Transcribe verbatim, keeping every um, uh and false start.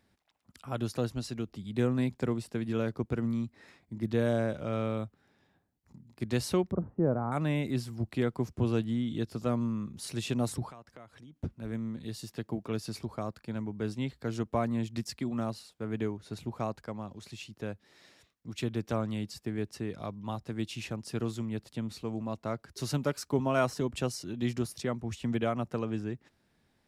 A dostali jsme se do té jídelny, kterou vy jste viděli jako první, kde, uh, kde jsou prostě rány i zvuky jako v pozadí. Je to tam slyšet na sluchátkách líp. Nevím, jestli jste koukali se sluchátky nebo bez nich. Každopádně vždycky u nás ve videu se sluchátkama uslyšíte určitě detailnějc ty věci a máte větší šanci rozumět těm slovům a tak. Co jsem tak zkoumal, já si občas, když dostříhám, pouštím videa na televizi